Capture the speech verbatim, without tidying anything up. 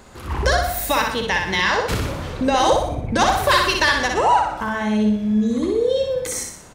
Don't fuck it up now. No, don't fuck it up now. I need